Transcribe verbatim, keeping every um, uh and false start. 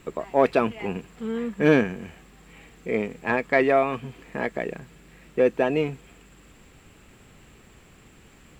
ก็อจังกุงเออเอออากายออากายอเจอตานี่